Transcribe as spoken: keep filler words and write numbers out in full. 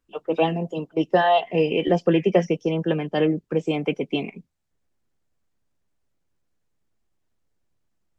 lo que realmente implica eh, las políticas que quiere implementar el presidente que tienen.